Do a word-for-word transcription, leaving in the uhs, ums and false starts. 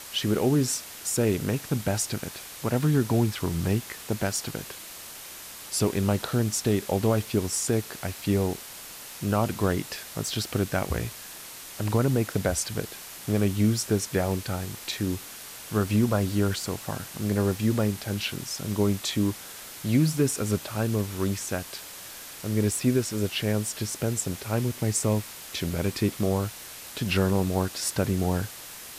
She would always say, make the best of it. Whatever you're going through, make the best of it. So in my current state, although I feel sick, I feel not great, let's just put it that way, I'm going to make the best of it. I'm going to use this downtime to review my year so far. I'm going to review my intentions. I'm going to use this as a time of reset. I'm going to see this as a chance to spend some time with myself, to meditate more, to journal more, to study more,